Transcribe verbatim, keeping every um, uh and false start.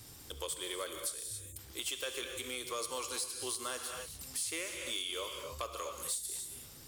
после революции, и читатель имеет возможность узнать все ее подробности.